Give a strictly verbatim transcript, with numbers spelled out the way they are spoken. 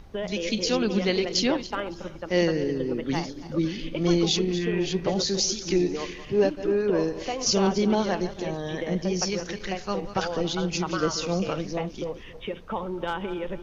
L'écriture, le goût de la lecture, euh, oui, oui, mais je, je pense aussi que peu à peu, euh, si on démarre avec un, un désir très très fort de partager une jubilation, par exemple,